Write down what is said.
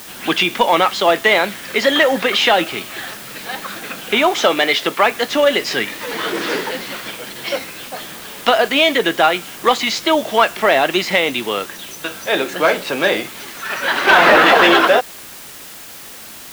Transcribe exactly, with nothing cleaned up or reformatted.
which he put on upside down, is a little bit shaky. He also managed to break the toilet seat. But at the end of the day, Ross is still quite proud of his handiwork. It looks great to me.